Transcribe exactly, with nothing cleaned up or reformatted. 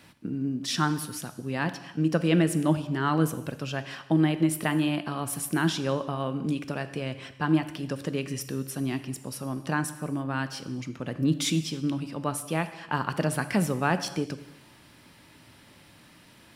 šancu sa ujať. My to vieme z mnohých nálezov, pretože on na jednej strane sa snažil niektoré tie pamiatky dovtedy existujúce nejakým spôsobom transformovať, môžeme povedať ničiť v mnohých oblastiach a, a teraz zakazovať tieto